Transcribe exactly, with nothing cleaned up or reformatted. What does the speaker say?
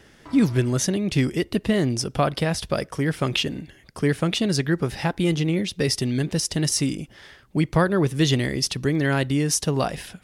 You've been listening to It Depends, a podcast by ClearFunction. ClearFunction is a group of happy engineers based in Memphis, Tennessee. We partner with visionaries to bring their ideas to life.